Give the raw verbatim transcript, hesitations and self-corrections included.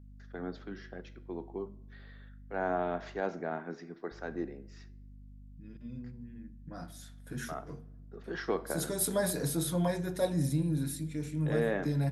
Mas foi o chat que colocou para afiar as garras e reforçar a aderência. Hum, massa, fechou. Massa. Então, fechou, cara. Essas coisas são mais, essas são mais detalhezinhos, assim, que eu acho que não vai é. ter, né?